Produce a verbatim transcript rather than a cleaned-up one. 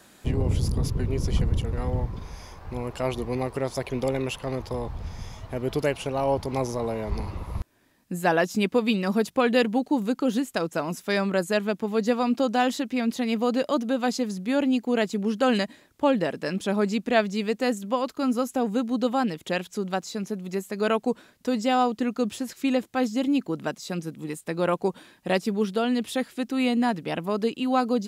Chodziło wszystko z piwnicy się wyciągało, no każdy, bo no akurat w takim dole mieszkamy, to jakby tutaj przelało, to nas zaleje. No. Zalać nie powinno, choć polder Buków wykorzystał całą swoją rezerwę powodziową, to dalsze piętrzenie wody odbywa się w zbiorniku Racibórz Dolny. Polder ten przechodzi prawdziwy test, bo odkąd został wybudowany w czerwcu dwa tysiące dwudziestego roku, to działał tylko przez chwilę w październiku dwa tysiące dwudziestego roku. Racibórz Dolny przechwytuje nadmiar wody i łagodzi